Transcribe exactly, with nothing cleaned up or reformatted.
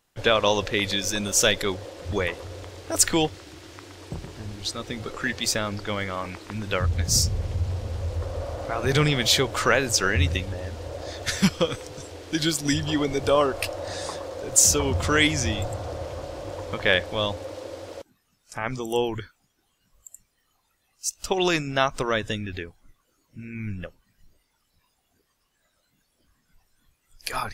out all the pages in the Psycho way. That's cool. And there's nothing but creepy sounds going on in the darkness. Wow, they don't even show credits or anything, man. They just leave you in the dark. That's so crazy. Okay, well, time to load. It's totally not the right thing to do. Mm, no. God,